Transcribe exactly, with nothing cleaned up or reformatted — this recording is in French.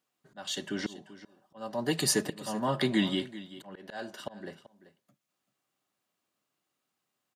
marchait toujours. On entendait que c'était ébranlement régulier, dont les dalles tremblaient.